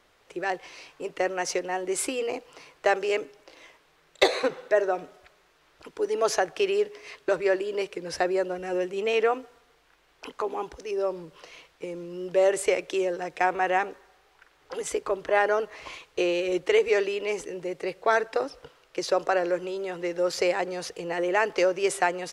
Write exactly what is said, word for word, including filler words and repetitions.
Festival Internacional de Cine. También, perdón, pudimos adquirir los violines que nos habían donado el dinero. Como han podido eh, verse aquí en la cámara, se compraron eh, tres violines de tres cuartos, que son para los niños de doce años en adelante o diez años